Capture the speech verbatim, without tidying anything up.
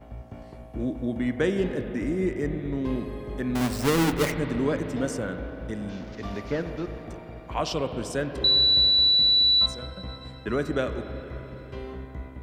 و- وبيبين قد ايه انه انه ازاي احنا دلوقتي مثلا ال- اللي كان ضد عشرة بالمية دلوقتي بقى